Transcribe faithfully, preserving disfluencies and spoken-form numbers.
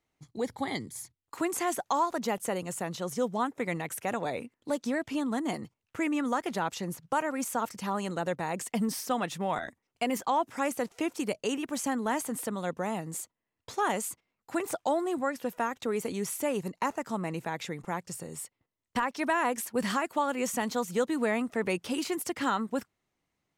with Quince. Quince has all the jet-setting essentials you'll want for your next getaway, like European linen, premium luggage options, buttery soft Italian leather bags, and so much more. And is all priced at fifty to eighty percent less than similar brands. Plus, Quince only works with factories that use safe and ethical manufacturing practices. Pack your bags with high-quality essentials you'll be wearing for vacations to come with